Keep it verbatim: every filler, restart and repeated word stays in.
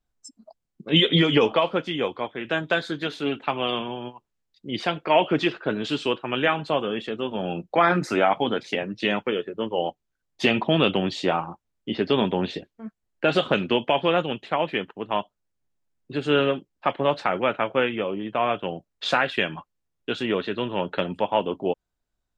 有有有高科技有高科技，但但是就是他们，你像高科技，可能是说他们酿造的一些这种罐子呀，或者田间会有些这种监控的东西啊，一些这种东西。嗯但是很多包括那种挑选葡萄，就是他葡萄采过来，他会有一道那种筛选嘛，就是有些这种可能不好的果。